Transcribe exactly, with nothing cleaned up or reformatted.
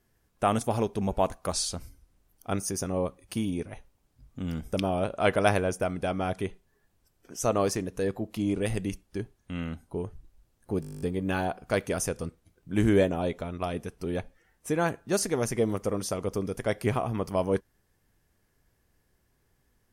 Tää on nyt vaan haluttu mopata kassa. Anssi sanoo kiire. Mm. Tämä on aika lähellä sitä, mitä mäkin sanoisin, että joku kiirehditty, mm. kun kuitenkin nämä kaikki asiat on lyhyen aikaan laitettu. Ja siinä jossakin vaiheessa Game of Thronesissa alkoi tuntua, että kaikki hahmot vaan voi